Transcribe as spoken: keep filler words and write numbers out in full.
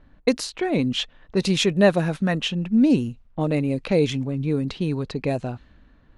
It's strange that he should never have mentioned me on any occasion when you and he were together.